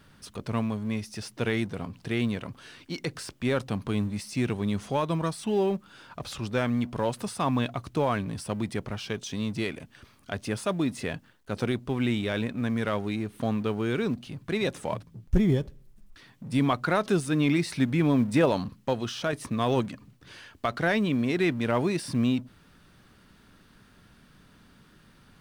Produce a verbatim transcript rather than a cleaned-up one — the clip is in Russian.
с которым мы вместе с трейдером, тренером и экспертом по инвестированию Фуадом Расуловым обсуждаем не просто самые актуальные события прошедшей недели, а те события, которые повлияли на мировые фондовые рынки. Привет, Фуад. Привет. Демократы занялись любимым делом – повышать налоги. По крайней мере, мировые СМИ